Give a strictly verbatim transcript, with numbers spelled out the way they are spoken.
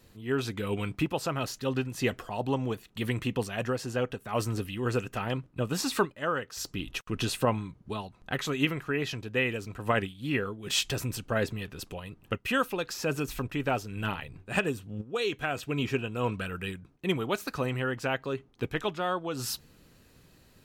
years ago when people somehow still didn't see a problem with giving people's addresses out to thousands of viewers at a time. No, this is from Eric's speech, which is from, well, actually even Creation Today doesn't provide a year, which doesn't surprise me at this point. But PureFlix says it's from two thousand nine. That is way past when you should have known better, dude. Anyway, what's the claim here exactly? The pickle jar was